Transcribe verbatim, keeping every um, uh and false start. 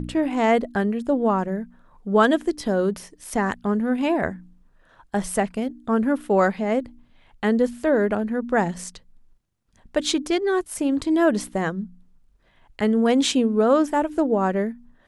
dipped her head under the water, one of the toads sat on her hair, a second on her forehead, and a third on her breast. But she did not seem to notice them, and when she rose out of the water,